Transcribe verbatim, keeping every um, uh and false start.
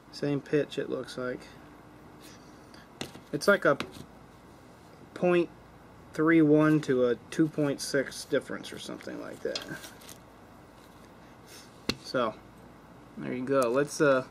Same pitch it looks like. It's like a zero point three one to a two point six difference or something like that. So, there you go. Let's uh